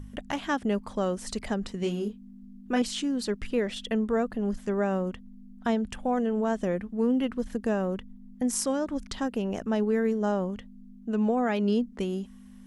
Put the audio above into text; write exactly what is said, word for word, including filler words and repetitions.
I have no clothes to come to thee. My shoes are pierced and broken with the road. I am torn and weathered, wounded with the goad, and soiled with tugging at my weary load. The more I need thee,